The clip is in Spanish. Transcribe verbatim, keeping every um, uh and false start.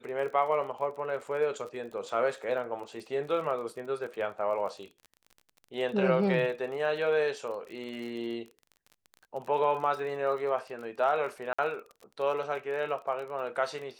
primer pago a lo mejor pone fue de ochocientos, ¿sabes? Que eran como seiscientos más doscientos de fianza o algo así. Y entre uh-huh. lo que tenía yo de eso y un poco más de dinero que iba haciendo y tal, al final todos los alquileres los pagué con el cash inicial